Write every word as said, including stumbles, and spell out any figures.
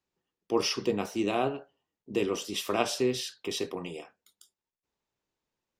por su tenacidad de los disfraces que se ponía.